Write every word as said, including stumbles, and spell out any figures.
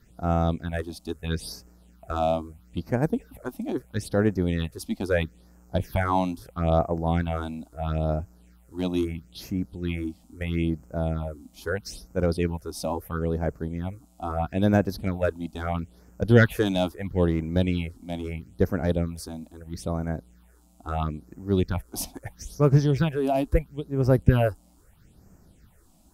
um, and I just did this um, because I think I think I, I started doing it just because I I found uh, a line on uh, really cheaply made um, shirts that I was able to sell for a really high premium, uh, and then that just kind of led me down a direction of importing many many different items and, and reselling it. Um, really tough business. Well, because you were essentially, I think it was like the